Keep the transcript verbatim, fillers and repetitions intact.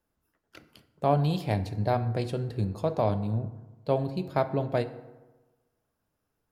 ตอนนี้แขนฉันดำไปจนถึงข้อต่อนิ้วตรงที่พับลงไป